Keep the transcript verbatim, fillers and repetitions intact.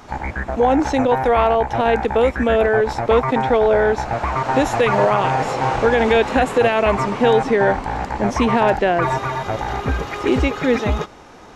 One single throttle tied to both motors, both controllers. This thing rocks. We're going to go test it out on some hills here and see how it does. It's easy cruising.